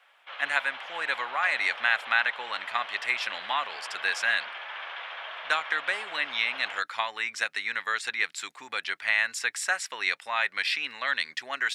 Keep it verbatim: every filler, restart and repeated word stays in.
and have employed a variety of mathematical and computational models to this end. Doctor Bei Wenying and her colleagues at the University of Tsukuba, Japan, successfully applied machine learning to understand